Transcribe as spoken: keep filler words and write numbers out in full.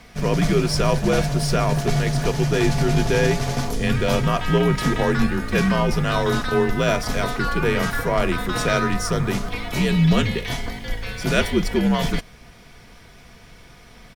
Probably go to southwest to south for the next couple days during the day, and uh, not blowing too hard either, ten miles an hour or less after today on Friday for Saturday, Sunday, and Monday. So that's what's going on for